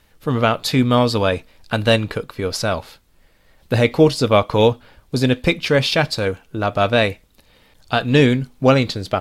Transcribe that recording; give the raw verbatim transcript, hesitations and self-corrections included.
from about two miles away and then cook for yourself. The headquarters of our corps was in a picturesque chateau, La Bavée. At noon, Wellington's